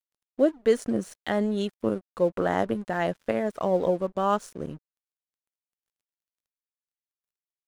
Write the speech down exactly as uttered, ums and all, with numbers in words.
What business an ye for go blabbing thy affairs all over Bosley?